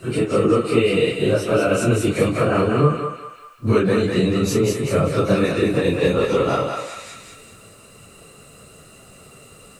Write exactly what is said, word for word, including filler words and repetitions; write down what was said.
Porque todo lo que las palabras significan para uno, vuelven y tienen un significado totalmente diferente del otro lado.